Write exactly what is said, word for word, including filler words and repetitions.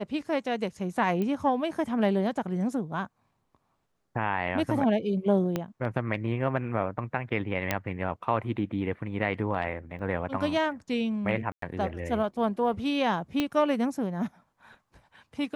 แต่พี่เคยเจอเด็กใสๆที่เขาไม่เคยทำอะไรเลยนอกจากเรียนหนังสืออะใช่แล้ไม่เคยทำวสมัยอะไรเองเลยอะแบบสมัยนี้ก็มันแบบต้องตั้งใจเรียนไหมครับถึงจะแบบเข้าที่ดีๆเลยพวกนี้ได้ด้วยแบบนี้ก็เลยว่าต้องมันก็ยากจริงไม่ได้ทำอย่างแต่อื่นเลยสำหรับส่วนตัวพี่อะพี่ก็เรียนหนังสือนะพี่ก็